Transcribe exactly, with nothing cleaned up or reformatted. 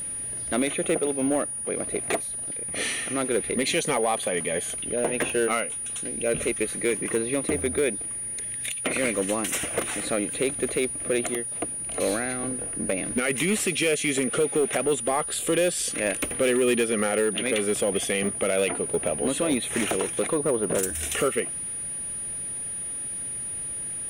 Now make sure to tape it a little bit more. Wait, my tape this. Okay, I'm not good at taping. Make sure it's not lopsided, guys. You gotta make sure. All right. You gotta tape this good, because if you don't tape it good, you're gonna go blind. And so you take the tape, put it here, go around, bam. Now I do suggest using Cocoa Pebbles box for this. Yeah. But it really doesn't matter because it's all the same. But I like Cocoa Pebbles. Most so. I use Fruity Pebbles, but Cocoa Pebbles are better. Perfect.